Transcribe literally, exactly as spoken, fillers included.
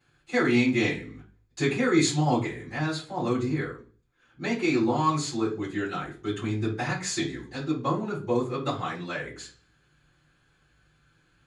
Carrying game. To carry small game as followed here. Make a long slit with your knife between the back sinew and the bone of both of the hind legs.